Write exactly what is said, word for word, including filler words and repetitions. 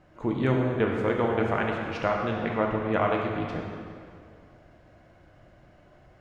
Evakuierung der Bevölkerung der Vereinigten Staaten in äquatoriale Gebiete.